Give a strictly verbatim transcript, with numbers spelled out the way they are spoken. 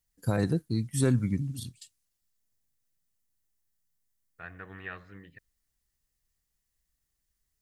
kaydık. E, güzel bir gündü bizim için. Ben de bunu yazdım bir